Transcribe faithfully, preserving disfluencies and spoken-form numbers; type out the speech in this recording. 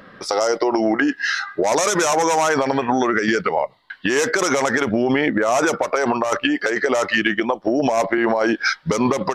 സഹായത്തോടുകൂടി വളരെ വ്യാപകമായി നടന്നിട്ടുള്ള ഒരു കയ്യേറ്റമാണ്. ഏക്കർ കണക്കിന് ഭൂമി വ്യാജ പട്ടയമുണ്ടാക്കി കൈക്കലാക്കിയിരിക്കുന്ന ഭൂമാഫിയയുമായി ബന്ധപ്പെട്ട്